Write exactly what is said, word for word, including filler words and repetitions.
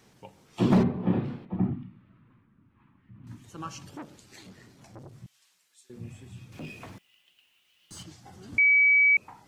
Bon. Ça marche trop. C'est bon, c'est